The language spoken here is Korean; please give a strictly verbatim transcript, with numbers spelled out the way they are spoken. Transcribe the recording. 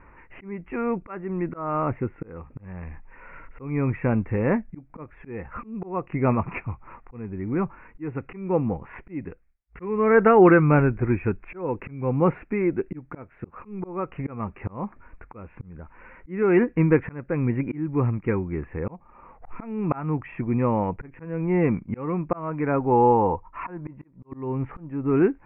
힘이 쭉 빠집니다 하셨어요. 네. 성희영 씨한테 육각수의 흥보가 기가 막혀 보내드리고요. 이어서 김건모 스피드. 두 노래 다 오랜만에 들으셨죠? 김건모 스피드, 육각수, 흥보가 기가 막혀 듣고 왔습니다. 일요일 임백천의 백뮤직 일부 함께하고 계세요. 황만욱 씨군요. 백천영님, 여름방학이라고 할비집 놀러온 손주들